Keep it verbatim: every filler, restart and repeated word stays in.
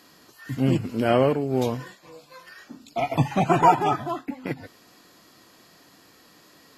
Never war.